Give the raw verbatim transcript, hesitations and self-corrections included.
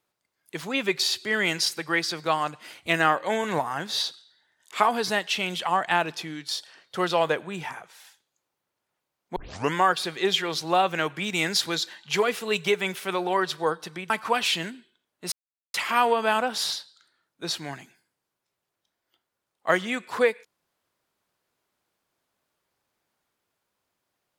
If we have experienced the grace of God in our own lives, how has that changed our attitudes towards all that we have? One of the remarks of Israel's love and obedience was joyfully giving for the Lord's work to be. My question is, how about us this morning? Are you quick